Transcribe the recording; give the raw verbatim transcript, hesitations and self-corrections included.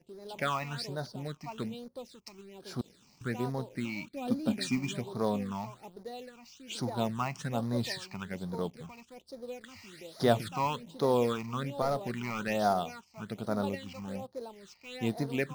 Κάνω ένα συναίσθημα ότι το... σου παιδί μου ότι το ταξίδι στον χρόνο σου γαμάει τις αναμνήσεις κατά κάποιον τρόπο. Και αυτό το ενώνει πάρα πολύ ωραία με το καταναλωτισμό. Γιατί βλέπεις